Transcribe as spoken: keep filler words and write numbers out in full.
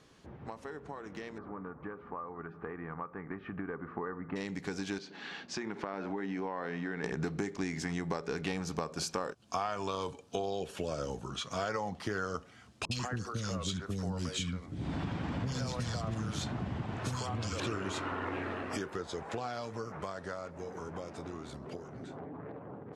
My favorite part of the game is when the jets fly over the stadium. I think they should do that before every game because it just signifies where you are and you're in the big leagues and you're about the game's about to start. I love all flyovers. I don't care. Hypercubs in formation, helicopters, helicopters. If it's a flyover, by God, what we're about to do is important.